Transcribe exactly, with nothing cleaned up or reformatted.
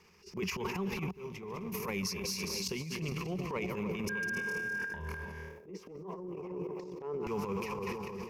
which will help you build your own phrases so you can incorporate them into. This will not only help expand your vocabulary,